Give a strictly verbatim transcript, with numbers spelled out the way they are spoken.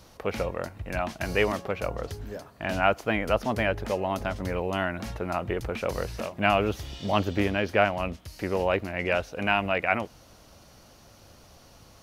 pushover, you know, and they weren't pushovers. Yeah. And that's thing. That's one thing that took a long time for me to learn, to not be a pushover. So now I just wanted to be a nice guy. I wanted people to like me, I guess. And now I'm like, I don't.